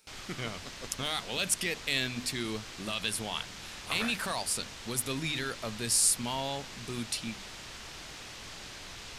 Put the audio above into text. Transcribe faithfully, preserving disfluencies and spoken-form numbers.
Yeah. All right, well, let's get into Love is Wine. All Amy right. Carlson was the leader of this small boutique